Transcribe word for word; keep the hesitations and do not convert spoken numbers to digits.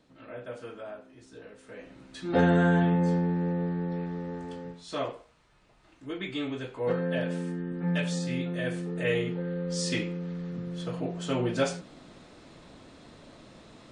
And right after that is the refrain. Tonight. So we begin with the chord F, F C, F A, C. So so we just